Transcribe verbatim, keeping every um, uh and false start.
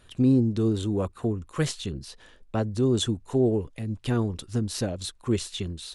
mean those who are called Christians, but those who call and count themselves Christians.